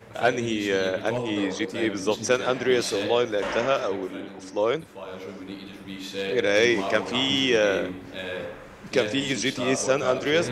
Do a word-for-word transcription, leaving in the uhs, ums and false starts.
انهي انهي جي تي اي بالظبط؟ سان اندرياس اونلاين لعبتها او الاوفلاين؟ ايه كان في كان في جي تي اي سان اندرياس